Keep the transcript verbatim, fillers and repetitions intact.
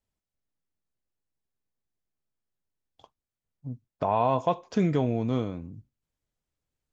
나 같은 경우는